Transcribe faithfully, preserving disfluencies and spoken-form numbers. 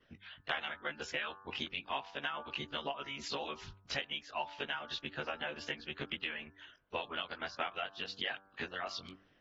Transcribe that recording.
dynamic render scale, we're keeping off for now. We're keeping a lot of these sort of techniques off for now, just because I know there's things we could be doing, but we're not going to mess about that just yet, because there are some